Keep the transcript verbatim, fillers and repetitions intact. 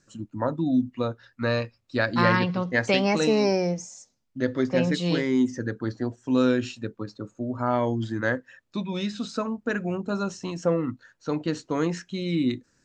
do que uma dupla, né? Que, a- e aí Ah, depois então tem a tem sequência. esses. Depois tem a Entendi. sequência, depois tem o flush, depois tem o full house, né? Tudo isso são perguntas assim, são, são questões que